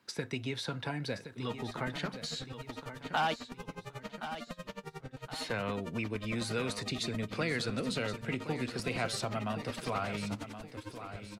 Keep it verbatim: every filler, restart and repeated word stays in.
that they give sometimes at local card shops. Uh, uh, so we would use those to teach the new players, and those are pretty cool because they have some amount of flying.